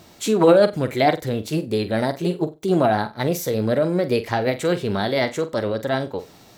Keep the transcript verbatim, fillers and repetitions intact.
ची वळख म्हटल्यार थंयची देगणांतली उक्ती मळां आनी सैमरम्य देखाव्याच्यो हिमालयाच्यो पर्वतरांको.